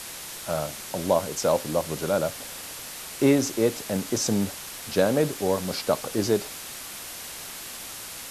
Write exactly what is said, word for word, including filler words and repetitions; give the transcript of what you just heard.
uh, Allah itself, Allah wa Jalala, is it an ism jamid or mushtaq? Is it